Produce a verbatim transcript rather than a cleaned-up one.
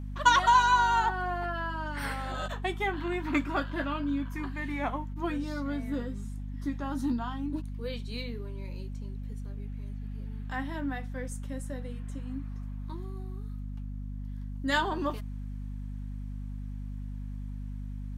I can't believe I got that on a YouTube video. What year was this? two thousand nine? What did you do when you were eighteen to piss off your parents? I had my first kiss at eighteen. Aww. Now I'm a